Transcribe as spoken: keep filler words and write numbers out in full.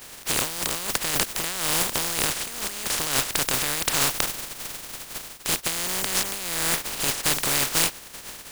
Only a few leaves left at the very top. He bends his ear, he said gravely.